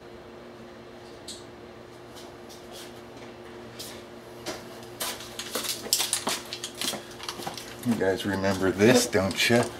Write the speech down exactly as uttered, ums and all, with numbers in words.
You guys remember this, don't you?